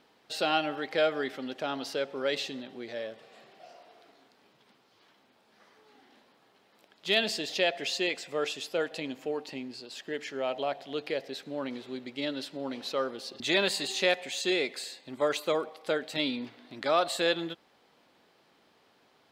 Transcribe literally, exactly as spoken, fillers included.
Sign of recovery from the time of separation that we had. Genesis chapter six, verses thirteen and fourteen is a scripture I'd like to look at this morning as we begin this morning's services. Genesis chapter six, in verse thirteen, and God said unto